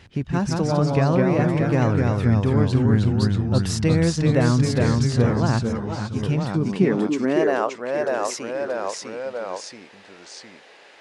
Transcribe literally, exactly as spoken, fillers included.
He passed along gallery after gallery, through doors and rooms, upstairs and downstairs, to at last he came to a pier which ran out into the sea.